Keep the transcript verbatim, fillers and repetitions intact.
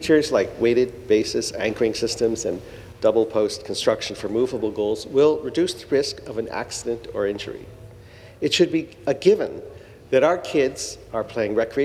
Features like weighted basis anchoring systems and double post construction for movable goals will reduce the risk of an accident or injury. It should be a given that our kids are playing recreation